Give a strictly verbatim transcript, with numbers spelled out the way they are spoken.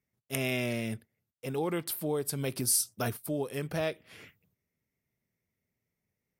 And in order for it to make its like full impact,